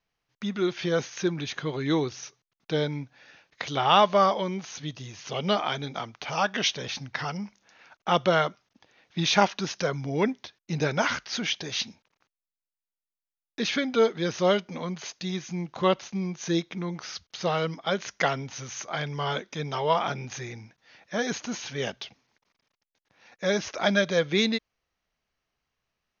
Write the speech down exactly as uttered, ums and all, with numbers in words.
Bibelvers ziemlich kurios, denn klar war uns, wie die Sonne einen am Tage stechen kann, aber wie schafft es der Mond, in der Nacht zu stechen? Ich finde, wir sollten uns diesen kurzen Segnungspsalm als Ganzes einmal genauer ansehen. Er ist es wert. Er ist einer der wenigen